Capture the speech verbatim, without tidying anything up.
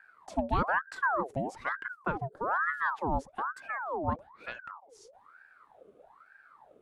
Together, two of these hypothetical individuals and tell me what happens.